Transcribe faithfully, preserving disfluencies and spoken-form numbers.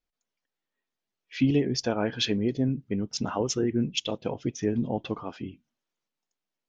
Viele österreichische Medien benutzen Hausregeln statt der offiziellen Orthographie.